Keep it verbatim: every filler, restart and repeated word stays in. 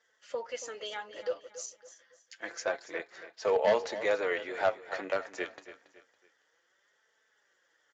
focus on the young adults. Exactly. So altogether, you have conducted